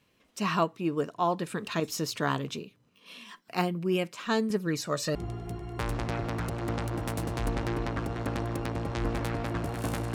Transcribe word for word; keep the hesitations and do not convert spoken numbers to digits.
to help you with all different types of strategy. And we have tons of resources.